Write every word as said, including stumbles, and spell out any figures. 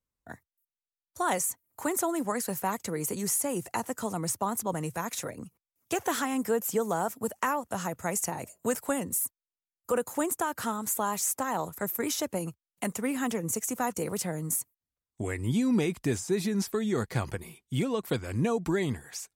Plus, Quince only works with factories that use safe, ethical, and responsible manufacturing. Get the high-end goods you'll love without the high price tag with Quince. Go to quince.com slash style for free shipping and three sixty-five day returns. When you make decisions for your company, you look for the no-brainers.